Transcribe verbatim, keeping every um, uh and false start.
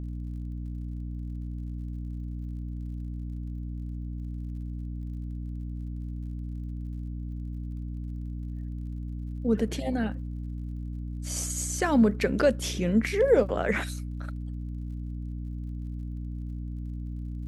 我的天呐，项目整个停滞了，然后